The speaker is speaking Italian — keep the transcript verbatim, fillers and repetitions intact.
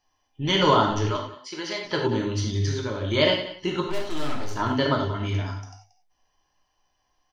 Nero Angelo si presenta come un silenzioso cavaliere ricoperto da una pesante armatura nera.